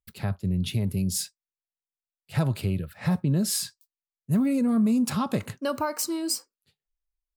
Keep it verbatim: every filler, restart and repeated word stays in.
Captain Enchanting's cavalcade of happiness. And then we're going to get into our main topic. No parks news?